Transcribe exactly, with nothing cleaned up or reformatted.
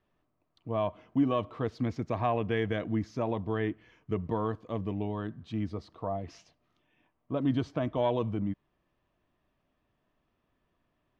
Well, we love Christmas. It's a holiday that we celebrate the birth of the Lord Jesus Christ. Let me just thank all of the